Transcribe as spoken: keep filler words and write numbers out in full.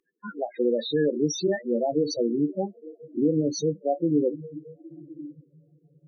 La Federació de Rússia i Aràbia Saudita creen el seu propi directiu.